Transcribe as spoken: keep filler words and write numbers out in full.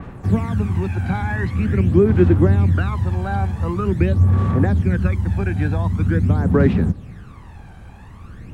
Problems with the tires, keeping them glued to the ground, bouncing around a little bit, and that's going to take the footages off the good vibration.